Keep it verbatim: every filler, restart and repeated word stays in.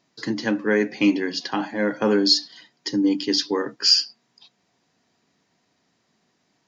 contemporary painters to hire others to make his works.